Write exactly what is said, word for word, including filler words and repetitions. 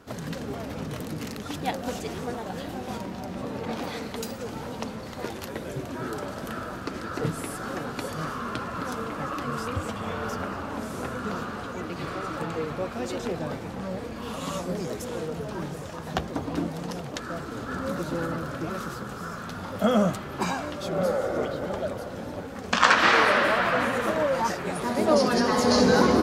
いや、こっち真ん中。会社生から無理です。